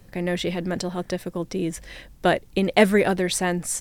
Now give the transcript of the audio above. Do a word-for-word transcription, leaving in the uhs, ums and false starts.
I know she had mental health difficulties, but in every other sense,